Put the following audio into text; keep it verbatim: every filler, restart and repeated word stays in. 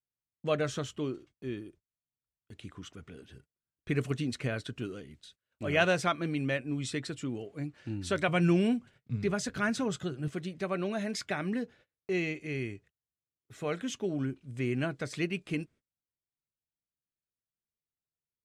hvor der så stod, øh, jeg kan ikke huske, hvad bladet hed, Peter Frödins kæreste død af AIDS. Og ja. jeg har været sammen med min mand nu i seksogtyve år. Ikke? Mm. Så der var nogen, mm. det var så grænseoverskridende, fordi der var nogle af hans gamle øh, øh, folkeskolevenner, der slet ikke kendte